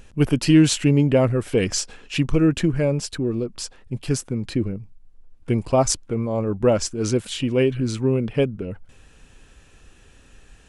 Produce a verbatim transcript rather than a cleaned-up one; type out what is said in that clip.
With the tears streaming down her face, she put her two hands to her lips and kissed them to him, then clasped them on her breast as if she laid his ruined head there.